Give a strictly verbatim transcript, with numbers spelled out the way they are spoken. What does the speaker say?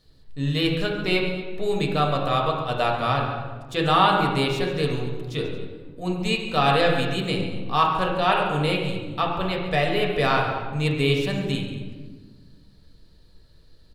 लेखक ते भूमिका मताबक अदाकार, चनांऽ निर्देशक दे रूप च उं'दी कार्यावधि ने आखरकार उ'नें गी अपने पैह्‌ले प्यार निर्देशन दी